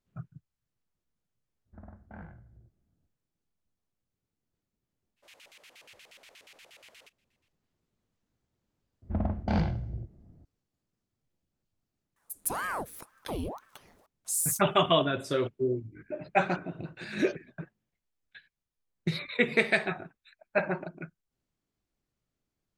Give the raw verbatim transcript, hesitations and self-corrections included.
Oh, that's so cool. Yeah.